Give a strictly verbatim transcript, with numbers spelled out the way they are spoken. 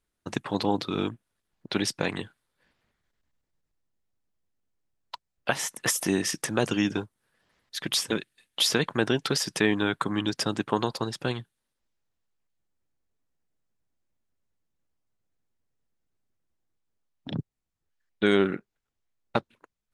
indépendant de, de l'Espagne. Ah, c'était c'était c'était Madrid. Est-ce que tu savais, tu savais que Madrid, toi, c'était une communauté indépendante en Espagne? De, ah,